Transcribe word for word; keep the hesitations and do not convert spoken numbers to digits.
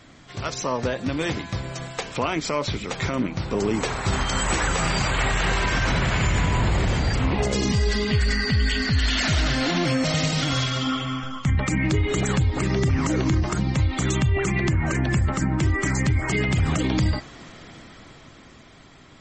I saw that in the movie. Flying saucers are coming, believe it.